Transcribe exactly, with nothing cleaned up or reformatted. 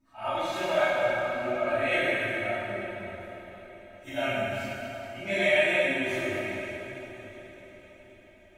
ഇതാണ് ഇങ്ങനെയാണ്